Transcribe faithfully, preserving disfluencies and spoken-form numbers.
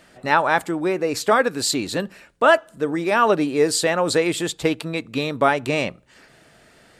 now after where they started the season, but the reality is San Jose is just taking it game by game.